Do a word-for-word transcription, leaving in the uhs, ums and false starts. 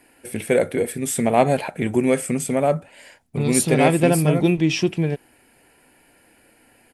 في الفرقه بتبقى في نص ملعبها، الح- الجون واقف في نص ملعب، والجون نص التاني واقف ملعبي في ده نص لما ملعب. الجون بيشوط من